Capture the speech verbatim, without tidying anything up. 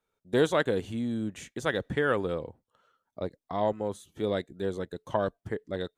there's like a huge, it's like a parallel. Like I almost feel like there's like a car, like a